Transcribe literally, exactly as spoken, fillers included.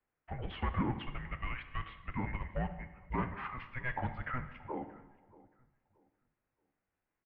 Vom Auswärtigen zunehmender Bericht wird, mit anderen Worten, langfristige Konsequenzen haben.